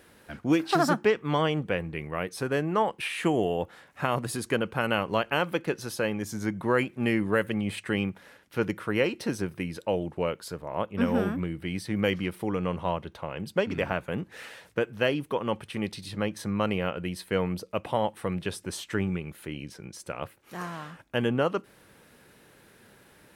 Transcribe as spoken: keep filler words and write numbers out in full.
which is a bit mind-bending, right? So they're not sure how this is going to pan out. Like, advocates are saying this is a great new revenue stream for the creators of these old works of art, you know, mm-hmm. old movies who maybe have fallen on harder times. Maybe mm. they haven't, but they've got an opportunity to make some money out of these films apart from just the streaming fees and stuff. Ah. And another